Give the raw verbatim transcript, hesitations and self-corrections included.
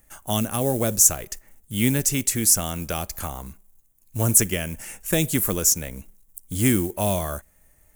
on our website, unity tucson dot com. Once again, thank you for listening. You are